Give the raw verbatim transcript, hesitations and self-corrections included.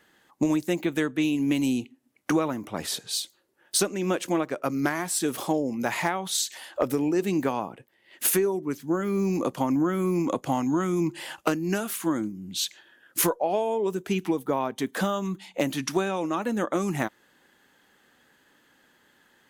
when we think of there being many dwelling places. Something much more like a, a massive home, the house of the living God, filled with room upon room upon room, enough rooms for all of the people of God to come and to dwell, not in their own house,